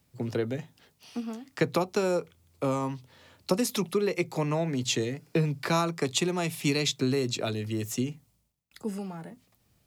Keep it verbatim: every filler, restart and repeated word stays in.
cum trebuie, uh-huh. că toată, uh, toate structurile economice încalcă cele mai firești legi ale vieții. Cu V mare.